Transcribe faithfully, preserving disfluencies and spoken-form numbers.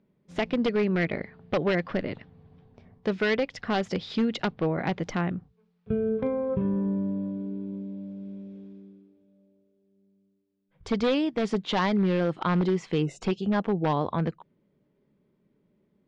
second-degree murder, but were acquitted. The verdict caused a huge uproar at the time. Today, there's a giant mural of Amadou's face taking up a wall on the